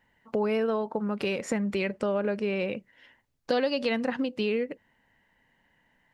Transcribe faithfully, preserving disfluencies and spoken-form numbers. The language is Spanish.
puedo como que sentir todo lo que, todo lo que quieren transmitir